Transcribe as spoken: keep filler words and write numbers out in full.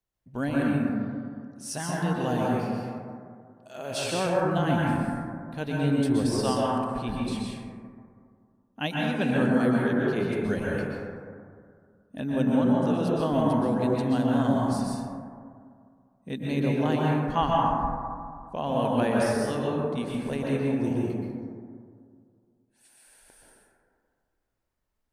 Brain sounded like a sharp knife cutting into a soft peach. I even heard my ribcage break. And when one of those bones broke into my lungs, it made a light pop, followed by a slow deflating leak.